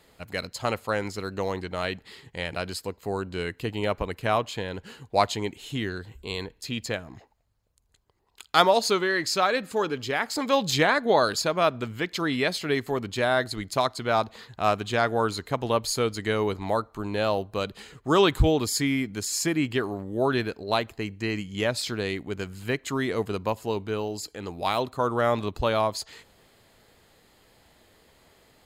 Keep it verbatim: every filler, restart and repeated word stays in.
I've got a ton of friends that are going tonight, and I just look forward to kicking up on the couch and watching it here in T-Town. I'm also very excited for the Jacksonville Jaguars. How about the victory yesterday for the Jags? We talked about uh, the Jaguars a couple episodes ago with Mark Brunell, but really cool to see the city get rewarded like they did yesterday with a victory over the Buffalo Bills in the wild card round of the playoffs.